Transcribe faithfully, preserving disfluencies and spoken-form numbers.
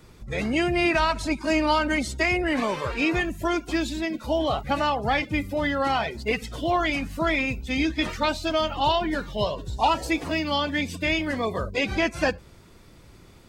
Then you need OxiClean Laundry Stain Remover. Even fruit juices and cola come out right before your eyes. It's chlorine-free, so you can trust it on all your clothes. OxiClean Laundry Stain Remover. It gets the